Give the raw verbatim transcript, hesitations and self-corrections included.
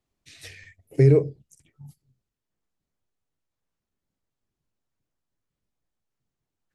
Pero